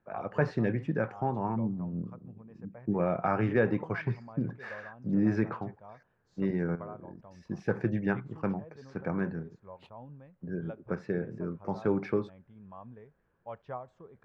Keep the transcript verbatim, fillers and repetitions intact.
Bah, après, c'est une habitude à prendre, hein, mmh, pour, heu, arriver à décrocher les écrans et heu, c'est ça fait du bien vraiment, parce que ça permet de de passer de penser à autre chose.